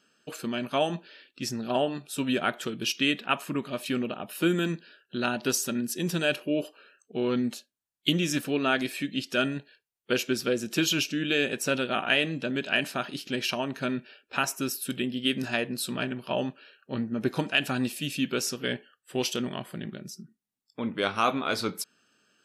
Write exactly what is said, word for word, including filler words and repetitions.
auch für meinen Raum, diesen Raum, so wie er aktuell besteht, abfotografieren oder abfilmen, lade das dann ins Internet hoch und in diese Vorlage füge ich dann beispielsweise Tische, Stühle et cetera ein, damit einfach ich gleich schauen kann, passt es zu den Gegebenheiten zu meinem Raum und man bekommt einfach eine viel, viel bessere Vorstellung auch von dem Ganzen. Und wir haben also